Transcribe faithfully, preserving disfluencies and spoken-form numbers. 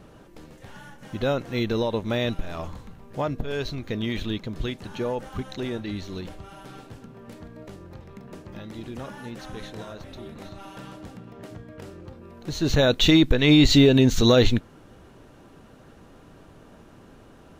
You don't need a lot of manpower. One person can usually complete the job quickly and easily. And you do not need specialized tools. This is how cheap and easy an installation